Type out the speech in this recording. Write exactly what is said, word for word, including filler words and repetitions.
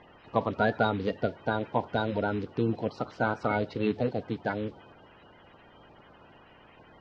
ก็ปัจจัยตามจะตัดต่างออกต่างโบราณจะตูนกดศักษาสายเฉลี่ยทั้งกับตีตัง